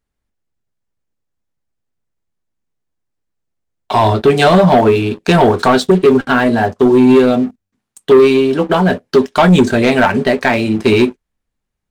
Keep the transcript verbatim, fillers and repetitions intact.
Ờ, tôi nhớ hồi cái hồi coi Squid Game hai là tôi, ơ, tôi lúc đó là tôi có nhiều thời gian rảnh để cày thiệt.